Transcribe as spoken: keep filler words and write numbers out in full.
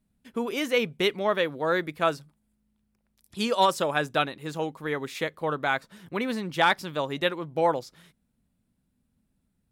who is a bit more of a worry because he also has done it his whole career with shit quarterbacks. When he was in Jacksonville, he did it with Bortles.